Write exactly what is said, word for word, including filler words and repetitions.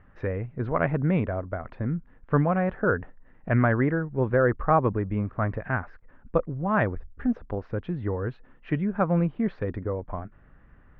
say is what I had made out about him from what I had heard, and my reader will very probably be inclined to ask, but why, with principles such as yours, should you have only hearsay to go upon?